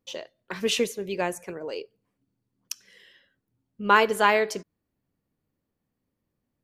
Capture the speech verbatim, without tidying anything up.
bullshit. I'm sure some of you guys can relate. My desire to